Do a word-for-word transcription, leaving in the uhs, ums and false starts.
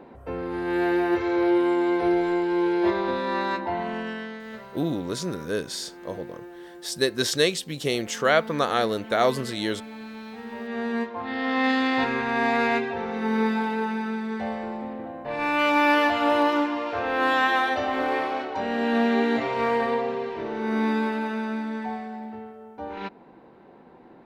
Ooh, listen to this. Oh, hold on. The snakes became trapped on the island thousands of years.